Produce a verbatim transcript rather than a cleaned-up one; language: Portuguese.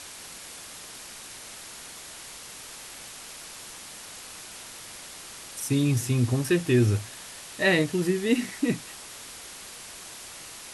Sim, sim, com certeza. É, inclusive.